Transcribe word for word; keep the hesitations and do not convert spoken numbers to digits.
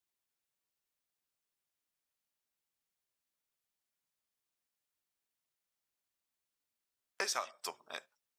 Esatto, eh.